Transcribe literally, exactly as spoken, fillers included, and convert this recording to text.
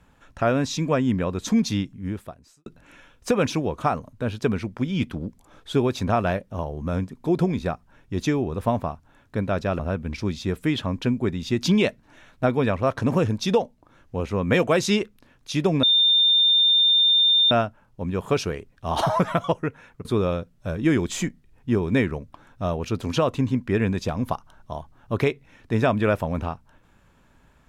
台湾新冠疫苗的冲击与反思。这本书我看了，但是这本书不易读，所以我请他来啊，我们沟通一下，也就有我的方法跟大家聊他这本书一些非常珍贵的一些经验。那跟我讲说他可能会很激动，我说没有关系，激动呢，那我们就喝水啊，然后做的呃又有趣又有内容啊、呃。我说总是要听听别人的讲法啊。OK， 等一下我们就来访问他。